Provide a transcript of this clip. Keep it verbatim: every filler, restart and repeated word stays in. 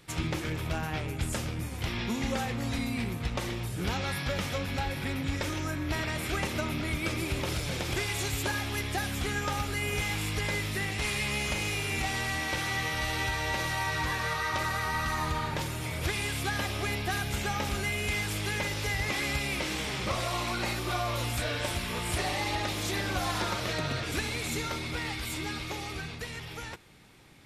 to your advice. Who I believe, and I'll have spent those life in you and then I sweet on me. This is like we touched you only yesterday. Yeah. Feels like we touched only yesterday. Holy roses will set you out and place your bets now for a different